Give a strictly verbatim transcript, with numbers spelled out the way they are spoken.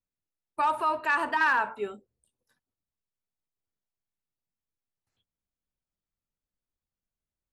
Qual foi o cardápio?